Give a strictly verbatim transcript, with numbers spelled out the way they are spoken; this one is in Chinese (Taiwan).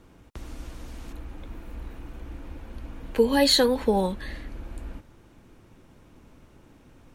不会生活